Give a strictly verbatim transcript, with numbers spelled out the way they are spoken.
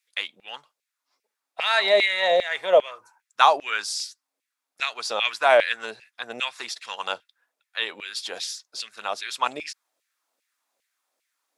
eighty-one. Ah, yeah, yeah, yeah, I heard about it. That was, that was, I was there in the in the northeast corner. It was just something else. It was my niece.